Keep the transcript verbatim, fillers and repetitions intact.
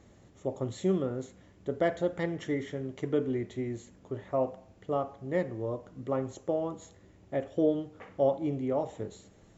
For consumers, the better penetration capabilities could help plug network blind spots at home or in the office.